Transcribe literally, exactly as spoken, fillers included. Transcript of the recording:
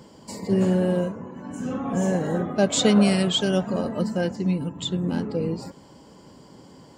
patrzenie szeroko otwartymi oczyma to jest